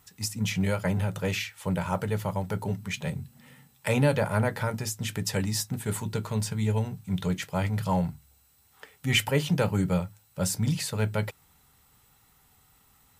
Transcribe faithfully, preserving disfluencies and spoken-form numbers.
ist Ingenieur Reinhard Resch von der Haberle-Farm bei Gumpenstein, einer der anerkanntesten Spezialisten für Futterkonservierung im deutschsprachigen Raum. Wir sprechen darüber, was Milchsäurebakterien